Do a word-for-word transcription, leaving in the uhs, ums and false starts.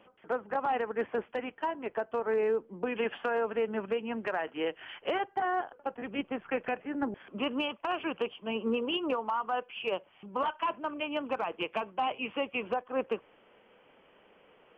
разговаривали со стариками, которые были в свое время в Ленинграде. Это потребительская корзина, вернее, прожиточный, не минимум, а вообще в блокадном Ленинграде, когда из этих закрытых